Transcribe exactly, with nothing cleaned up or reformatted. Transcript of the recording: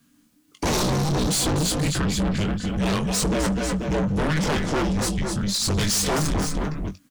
So the speakers, you know, so they're very high quality speakers, so they started with